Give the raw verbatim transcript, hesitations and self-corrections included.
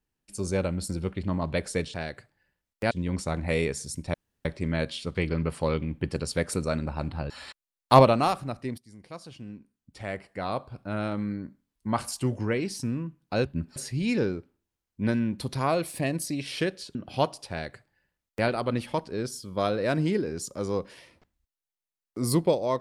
so sehr, da müssen sie wirklich nochmal Backstage-Tag. Ja, die Jungs sagen, hey, es ist ein Tag-Team-Match, Regeln befolgen, bitte das Wechselsein in der Hand halten. Aber danach, nachdem es diesen klassischen Tag gab, ähm, macht Stu Grayson, alten, als Heel, einen total fancy Shit Hot-Tag, der halt aber nicht hot ist, weil er ein Heel ist. Also super awkward.